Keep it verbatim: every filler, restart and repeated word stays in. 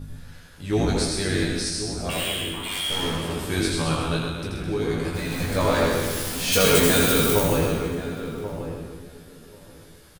Your experience uh, for the first time and it didn't work, and then the guy showed you how to do it properly.